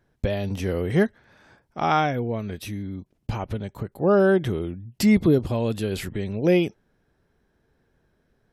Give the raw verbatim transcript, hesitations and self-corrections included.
Banjo here. I wanted to pop in a quick word to deeply apologize for being late.